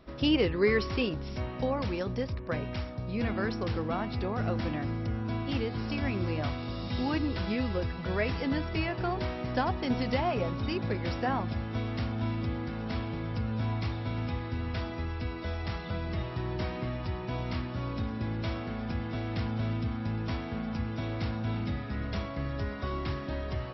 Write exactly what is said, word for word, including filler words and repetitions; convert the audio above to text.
heated rear seats, four-wheel disc brakes, universal garage door opener, heated steering wheel. Wouldn't you look great in this vehicle? Stop in today and see for yourself.